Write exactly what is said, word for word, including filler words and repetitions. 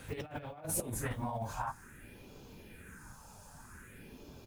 เวลาแปลว่าส่งสิบเอ็ดโมงค่ะ